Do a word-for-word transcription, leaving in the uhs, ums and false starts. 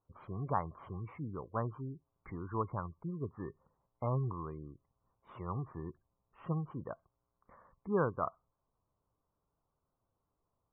情感情绪有关系，比如说像第一个字 angry 形容词，生气的。第二个